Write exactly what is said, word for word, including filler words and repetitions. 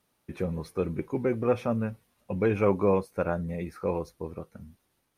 Wyciągnął z torby kubek blaszany, obejrzał go starannie i schował z powrotem.